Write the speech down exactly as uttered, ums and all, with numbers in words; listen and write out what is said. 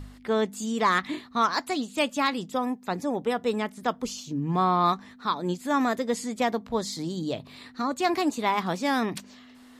歌姬啦，好啊，在在家里装，反正我不要被人家知道，不行吗？好，你知道吗？这个市价都破十亿耶。好，这样看起来好像